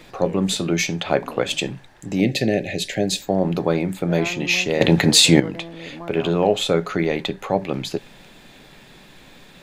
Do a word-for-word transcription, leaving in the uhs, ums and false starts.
Problem solution type question. The internet has transformed the way information is shared and consumed, but it has also created problems that